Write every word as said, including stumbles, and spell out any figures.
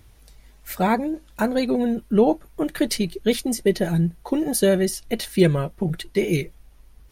Fragen, Anregungen, Lob und Kritik richten Sie bitte an kundenservice at firma punkt de.